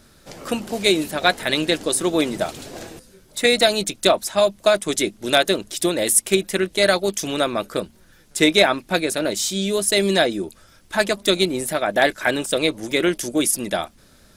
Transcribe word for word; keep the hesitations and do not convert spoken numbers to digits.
큰 폭의 인사가 단행될 것으로 보입니다. 최 회장이 직접 사업과 조직, 문화 등 기존 에스케이트를 깨라고 주문한 만큼 재계 안팎에서는 씨이오 세미나 이후 파격적인 인사가 날 가능성에 무게를 두고 있습니다.